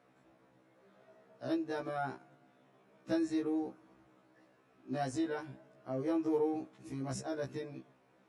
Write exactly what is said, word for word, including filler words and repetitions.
عندما تنزل نازلة أو ينظر في مسألة